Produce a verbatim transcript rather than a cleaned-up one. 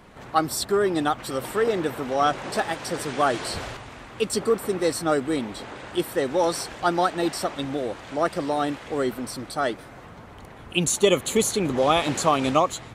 I'm screwing it up to the free end of the wire to act as a weight. It's a good thing there's no wind. If there was, I might need something more, like a line or even some tape. Instead of twisting the wire and tying a knot,